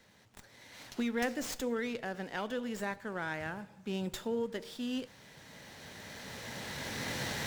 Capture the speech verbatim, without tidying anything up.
We read the story of an elderly Zechariah being told that he